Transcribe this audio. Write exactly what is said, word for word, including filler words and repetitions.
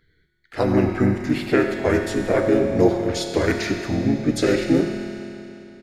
Kann man Pünktlichkeit heutzutage noch als deutsche Tugend bezeichnen?